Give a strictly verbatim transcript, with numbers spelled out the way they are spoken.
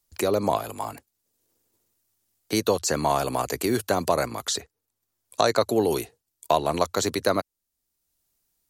kaikkialle maailmaan. Hitotse maailmaa teki yhtään paremmaksi. Aika kului. Allan lakkasi pitämä